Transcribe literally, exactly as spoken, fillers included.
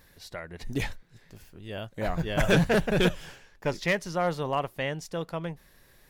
started. Yeah. Yeah. Yeah. Yeah. Because chances are there's a lot of fans still coming.